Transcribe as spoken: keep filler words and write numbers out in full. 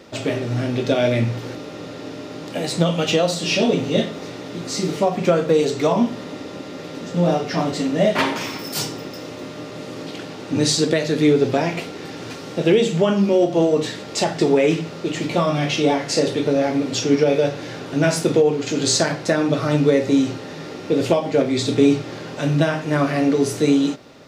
Much better than having to dial in. And there's not much else to show in here. You can see the floppy drive bay is gone. There's no electronics in there. And this is a better view of the back. Now there is one more board tucked away which we can't actually access because I haven't got the screwdriver, and that's the board which would have sat down behind where the where the floppy drive used to be, and that now handles the